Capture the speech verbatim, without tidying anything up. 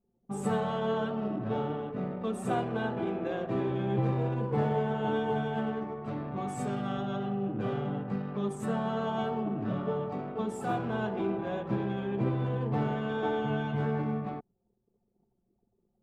Hossanna, Hossanna in der Höhe. Hossanna, Hossanna, Hossanna in der Höhe.